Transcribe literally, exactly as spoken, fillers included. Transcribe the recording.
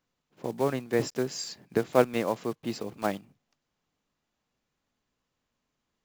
For bond investors the fund may offer peace of mind